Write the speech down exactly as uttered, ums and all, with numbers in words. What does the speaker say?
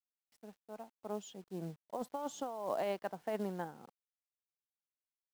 στρέφει τώρα προς εκείνη. Ωστόσο, ε, καταφέρνει να